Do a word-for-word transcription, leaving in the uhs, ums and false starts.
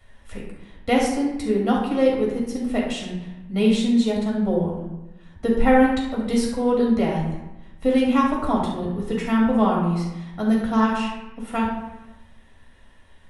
destined to inoculate with its infection nations yet unborn, the parent of discord and death, filling half a continent with the tramp of armies and the clash of fra